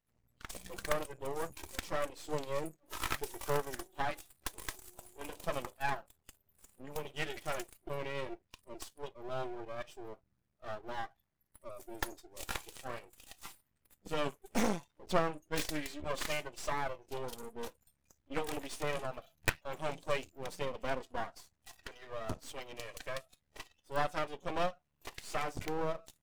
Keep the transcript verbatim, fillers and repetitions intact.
in front of the door, trying to swing in, with the curve of your pipe, you end up coming out. And you want to get it kind of going in and split along where the actual uh, lock uh, goes into the, the frame. So the term basically is you want to stand to the side of the door a little bit. You don't want to be standing on the on home plate. You want to stand on the batter's box when you're uh, swinging in, okay? So a lot of times it'll come up, size the door up,